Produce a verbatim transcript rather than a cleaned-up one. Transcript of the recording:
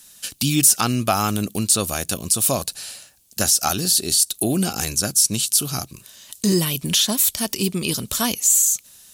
Deals anbahnen und so weiter und so fort. Das alles ist ohne Einsatz nicht zu haben. Leidenschaft hat eben ihren Preis.